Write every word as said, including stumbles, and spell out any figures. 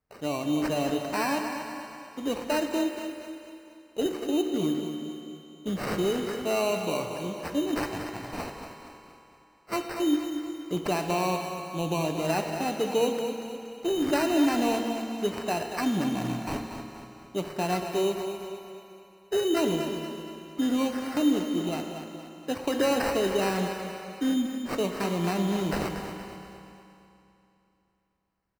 جانور قد به دختر گفت ای خوب روی این شش را باقی چه نشد؟ حکی به جواب مبادرت کرد و گفت این زن من و دختر عم من. دخترک گفت این منه، دروغ نمیگویم، به خدا سوگند این شوهر من نیست.